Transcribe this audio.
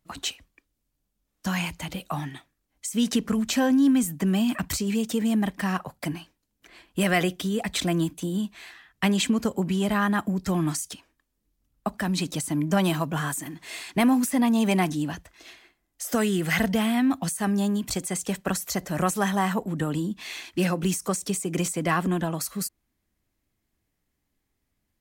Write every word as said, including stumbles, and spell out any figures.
oči. To je tedy on. Svítí průčelními zdmi a přívětivě mrká okny. Je veliký a členitý, aniž mu to ubírá na útulnosti. Okamžitě jsem do něho blázen. Nemohu se na něj vynadívat. Stojí v hrdém osamění při cestě vprostřed rozlehlého údolí. V jeho blízkosti si kdysi dávno dalo schůz.